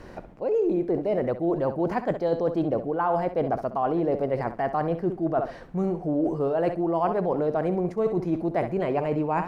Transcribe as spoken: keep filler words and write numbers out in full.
แบบเฮ้ยตื่นเต้นอ่ะเดี๋ยวกูเดี๋ยวกูถ้าเกิดเจอตัวจริงเดี๋ยวกูเล่าให้เป็นแบบสตอรี่เลยเป็นฉากแต่ตอนนี้คือกูแบบมึงหูเหออะไรกูร้อนไปหมดเลยตอนนี้มึงช่วยกูทีกูแต่งที่ไหนยังไงดีวะ